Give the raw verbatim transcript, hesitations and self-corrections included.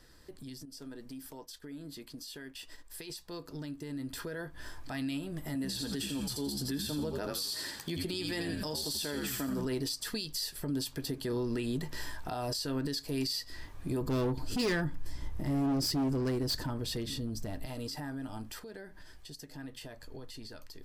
Using some of the default screens, you can search Facebook, LinkedIn, and Twitter by name, and there's some additional tools to do some lookups. You can even also search from the latest tweets from this particular lead. Uh, so in this case, you'll go here, and you'll see the latest conversations that Annie's having on Twitter, just to kind of check what she's up to.